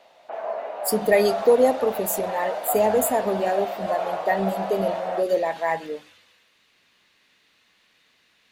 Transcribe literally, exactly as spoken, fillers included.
Su trayectoria profesional se ha desarrollado fundamentalmente en el mundo de la radio.